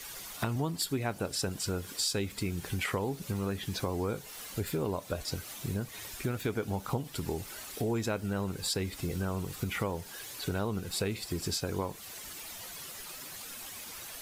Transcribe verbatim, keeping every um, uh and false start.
And once we have that sense of safety and control in relation to our work, we feel a lot better, you know. If you want to feel a bit more comfortable, always add an element of safety, an element of control. So an element of safety is to say, well,